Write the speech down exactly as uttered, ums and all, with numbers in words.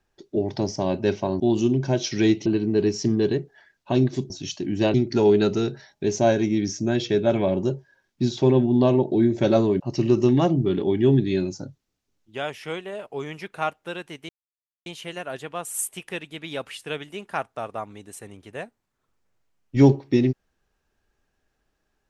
Orta saha, defans, futbolcunun kaç ratinglerinde resimleri, hangi futbolcu işte üzerlikle oynadığı vesaire gibisinden şeyler vardı. Biz sonra bunlarla oyun falan oynadık. Hatırladığın var mı böyle? Oynuyor muydun ya da sen? Ya şöyle oyuncu kartları dediğin şeyler acaba sticker gibi yapıştırabildiğin kartlardan mıydı seninki de? Yok, benim